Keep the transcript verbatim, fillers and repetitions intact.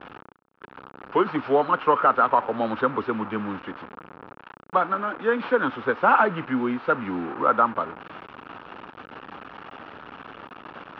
Police for much rock at our mom sembo se mu demonstrate. But no no yen share so say I G P we sabi o rather than